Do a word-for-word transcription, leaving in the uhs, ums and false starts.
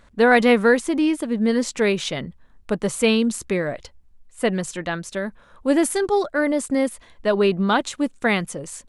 There are diversities of administration, but the same spirit," said Mister Dempster, with a simple earnestness that weighed much with Francis,